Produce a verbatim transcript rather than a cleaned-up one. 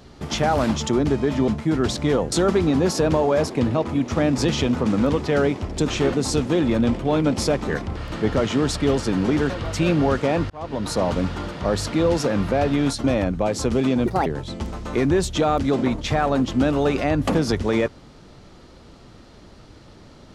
Challenge to individual computer skills. Serving in this M O S can help you transition from the military to the civilian employment sector, because your skills in leadership, teamwork, and problem solving are skills and values demanded by civilian employers. In this job, you'll be challenged mentally and physically at